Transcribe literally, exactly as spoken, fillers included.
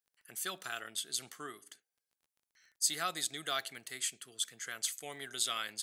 and fill patterns is improved. See how these new documentation tools can transform your designs